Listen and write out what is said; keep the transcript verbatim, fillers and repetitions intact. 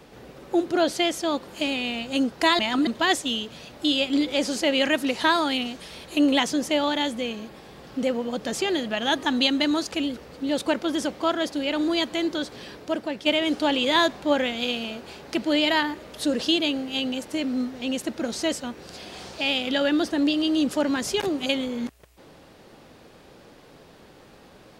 Un proceso eh, en calma, en paz, y, y eso se vio reflejado en, en las once horas de, de votaciones, ¿verdad? También vemos que el, los cuerpos de socorro estuvieron muy atentos por cualquier eventualidad por, eh, que pudiera surgir en, en, este, en este proceso. Eh, lo vemos también en información. El,